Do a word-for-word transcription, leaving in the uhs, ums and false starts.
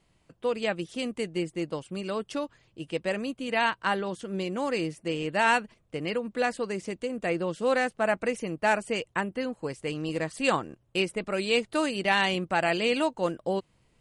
vigente desde dos mil ocho y que permitirá a los menores de edad tener un plazo de setenta y dos horas para presentarse ante un juez de inmigración. Este proyecto irá en paralelo con otro